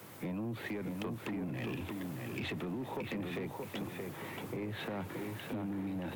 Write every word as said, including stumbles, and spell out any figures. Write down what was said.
en un cierto túnel y se produjo en efecto esa iluminación